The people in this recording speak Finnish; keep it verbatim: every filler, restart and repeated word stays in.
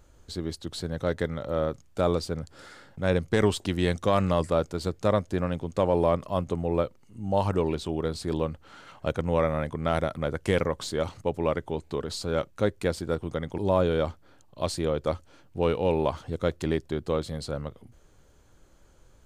sivistyksen ja kaiken äh, tällaisen näiden peruskivien kannalta, että se Tarantino niin kuin tavallaan antoi mulle mahdollisuuden silloin aika nuorena niin kuin nähdä näitä kerroksia populaarikulttuurissa ja kaikkea sitä, kuinka niin kuin laajoja asioita voi olla ja kaikki liittyy toisiinsa. Ja mä